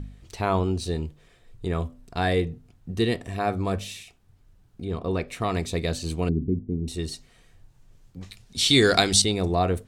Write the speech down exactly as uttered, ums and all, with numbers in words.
towns, and, you know, I didn't have much, you know, electronics, I guess, is one of the big things. Is here I'm seeing a lot of